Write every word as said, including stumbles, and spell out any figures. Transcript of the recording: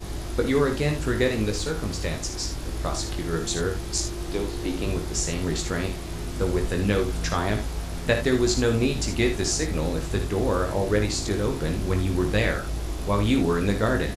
But you are again forgetting the circumstances, the prosecutor observed, still speaking with the same restraint, though with a note of triumph, that there was no need to give the signal if the door already stood open when you were there, while you were in the garden.